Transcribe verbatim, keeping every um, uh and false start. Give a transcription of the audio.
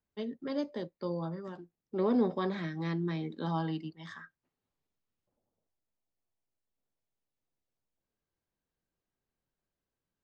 ไม่ไม่ได้เติบโตอะพี่บอลหรือว่าหนูควรหางานใหม่รอเลยดีไหมคะ